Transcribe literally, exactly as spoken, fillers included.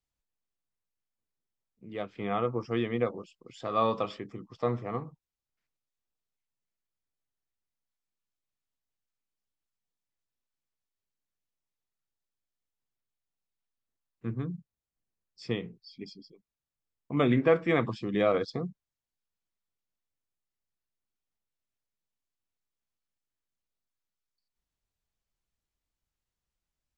Y al final, pues oye, mira, pues, pues se ha dado otra circunstancia, ¿no? Ujú. Sí, sí, sí, sí. Hombre, el Inter tiene posibilidades, ¿eh?